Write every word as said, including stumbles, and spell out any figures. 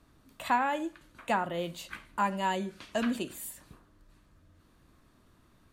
Cae, garej, angau, ymhlith.